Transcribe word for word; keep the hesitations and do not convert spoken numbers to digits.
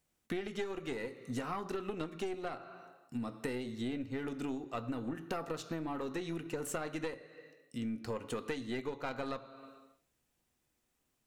ಪೀಳಿಗೆಯವ್ರಿಗೆ ಯಾವುದ್ರಲ್ಲೂ ನಂಬಿಕೆ ಇಲ್ಲ. ಮತ್ತೆ ಏನ್ ಹೇಳಿದ್ರು ಅದನ್ನ ಉಲ್ಟಾ ಪ್ರಶ್ನೆ ಮಾಡೋದೇ ಇವ್ರ ಕೆಲಸ ಆಗಿದೆ. ಇಂಥವ್ರ ಜೊತೆ ಹೇಗೋಕ್ಕಾಗಲ್ಲ.